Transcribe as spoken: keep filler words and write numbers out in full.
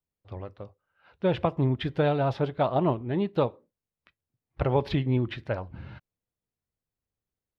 tohleto. To je špatný učitel. Já jsem říkal, ano, není to prvotřídní učitel.